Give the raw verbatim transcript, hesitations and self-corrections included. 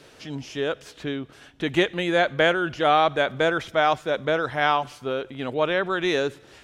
relationships to to get me that better job, that better spouse, that better house, the you know whatever it is